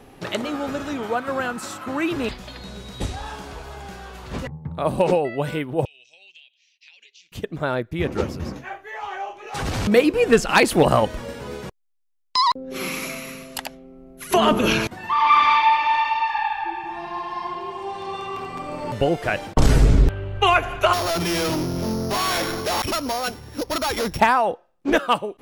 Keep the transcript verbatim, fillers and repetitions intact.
And they will literally run around screaming. Oh, wait, whoa. Hold up. How did you get my I P addresses? F B I, open up! Maybe this ice will help. Father! Bowl cut. Bartholomew! Bartholomew! Come on! What about your cow? No!